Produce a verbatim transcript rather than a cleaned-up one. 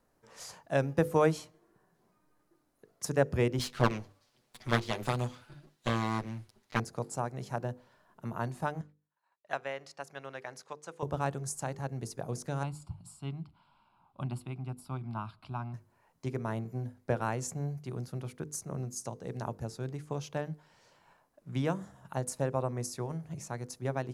Ähm, bevor ich zu der Predigt komme, wollte ich einfach noch ähm, ganz kurz sagen, ich hatte am Anfang erwähnt, dass wir nur eine ganz kurze Vorbereitungszeit hatten, bis wir ausgereist sind und deswegen jetzt so im Nachklang die Gemeinden bereisen, die uns unterstützen und uns dort eben auch persönlich vorstellen. Wir als Velberter Mission, ich sage jetzt wir, weil ich